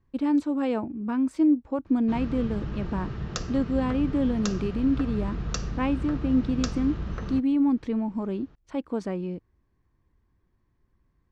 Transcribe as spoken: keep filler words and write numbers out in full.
बिधान सभायाव बांसिन भट मोन्नाय दोलो एबा लोगोआरि दोलोनि दैदेनगिरिया रायजो बेंगिरिजों गिबि मन्थ्रि महरै सायख'जायो।